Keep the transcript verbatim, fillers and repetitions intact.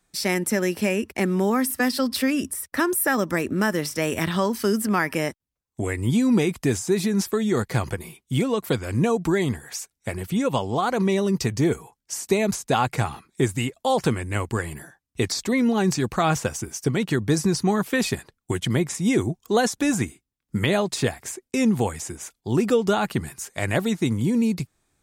chantilly cake, and more special treats. Come celebrate Mother's Day at Whole Foods Market. When you make decisions for your company, you look for the no-brainers. And if you have a lot of mailing to do, Stamps dot com is the ultimate no-brainer. It streamlines your processes to make your business more efficient, which makes you less busy. Mail checks, invoices, legal documents, and everything you need to